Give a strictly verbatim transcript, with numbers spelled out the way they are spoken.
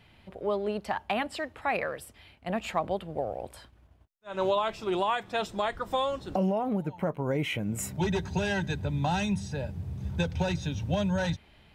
will lead to answered prayers in a troubled world. And we'll actually live test microphones. Along with the preparations, we declared that the mindset that places one race